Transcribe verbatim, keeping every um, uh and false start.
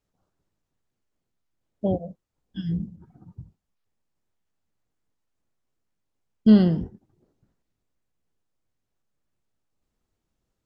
어. 음. 음.